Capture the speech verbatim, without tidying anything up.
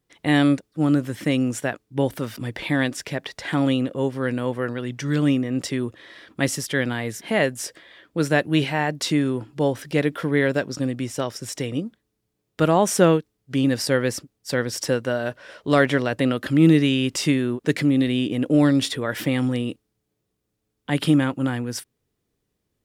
And one of the things that both of my parents kept telling over and over and really drilling into my sister and I's heads was that we had to both get a career that was going to be self-sustaining, but also being of service, service to the larger Latino community, to the community in Orange, to our family. I came out when I was